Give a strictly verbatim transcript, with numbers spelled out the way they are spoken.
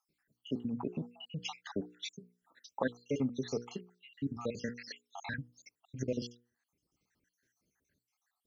thì mình cũng thử qua thêm cái sở thích về về